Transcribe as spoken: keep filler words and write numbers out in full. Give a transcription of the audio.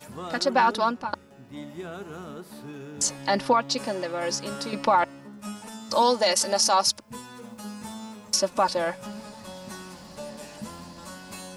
Cut about one pound and four chicken livers in two parts. All this in a saucepan of butter.